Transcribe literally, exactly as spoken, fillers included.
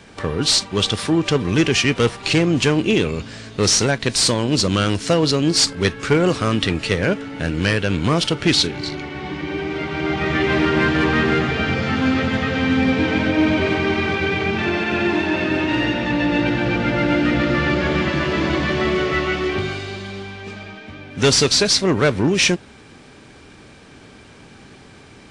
Purse was the fruit of leadership of Kim Jong-il, who selected songs among thousands with pearl hunting care and made them masterpieces. The successful revolution